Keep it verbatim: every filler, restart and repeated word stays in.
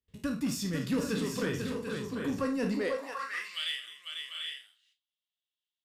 Tantissime ghiotte sorprese, in compagnia di me.